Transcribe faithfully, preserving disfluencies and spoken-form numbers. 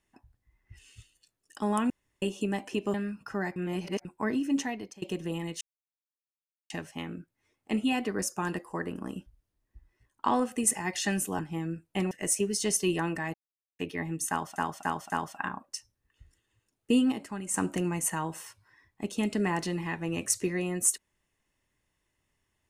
Along the way, he met people who corrected him or even tried to take advantage of him, and he had to respond accordingly. All of these actions led him, and as he was just a young guy to figure himself elf, elf, elf out. Being a twenty-something myself, I can't imagine having experienced